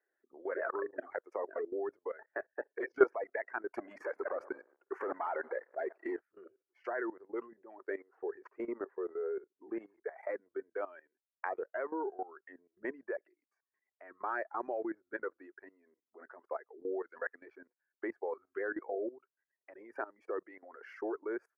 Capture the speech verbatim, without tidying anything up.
whatever. We don't have to talk about awards, but it's just like that kind of, to me, sets the precedent for the modern day. Like, if Strider was literally doing things for his team and for the league that hadn't been done either ever or in many decades. And my, I'm always been of the opinion when it comes to like awards and recognition, baseball is very old. And anytime you start being on a short list